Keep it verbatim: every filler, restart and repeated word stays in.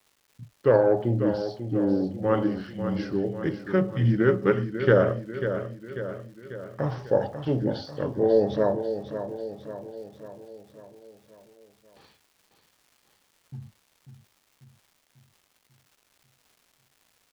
dato questo maleficio e capire perché ha fatto questa cosa.